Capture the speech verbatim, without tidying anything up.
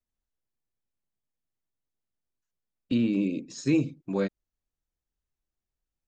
Y sí, bueno.